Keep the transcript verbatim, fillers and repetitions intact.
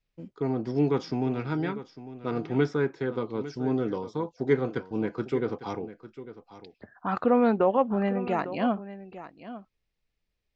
그러면 누군가 주문을 하면 나는 도매 사이트에다가 주문을 넣어서 고객한테 보내. 그쪽에서 바로. 아, 그러면 너가 보내는 게 아니야?